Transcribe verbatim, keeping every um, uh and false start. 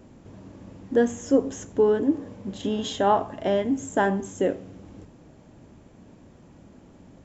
The Soup Spoon G Shock and Sunsilk